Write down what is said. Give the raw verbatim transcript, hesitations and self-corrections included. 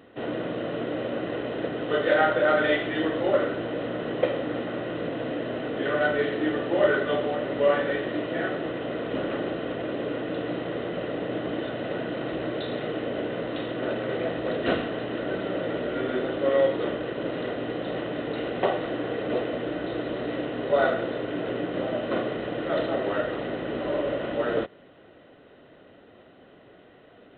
But you have to have an H D recorder. If you don't have an H D recorder, there's no point in buying an H D camera.